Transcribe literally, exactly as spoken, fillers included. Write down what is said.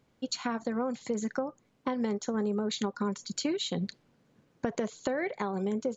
each have their own physical and mental and emotional constitution. But the third element is